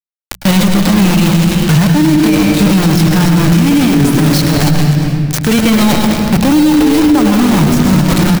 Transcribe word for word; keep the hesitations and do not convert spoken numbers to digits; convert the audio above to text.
ということにより、改めて日々の時間の丁寧な過ごし方、作り手の心の